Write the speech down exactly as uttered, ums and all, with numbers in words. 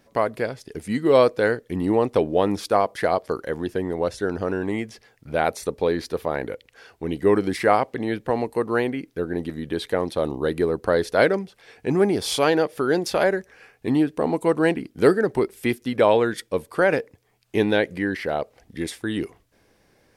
podcast. If you go out there and you want the one-stop shop for everything the Western hunter needs, that's the place to find it. When you go to the shop and use promo code Randy, they're going to give you discounts on regular priced items. And when you sign up for Insider and use promo code Randy, they're going to put fifty dollars of credit in that gear shop just for you.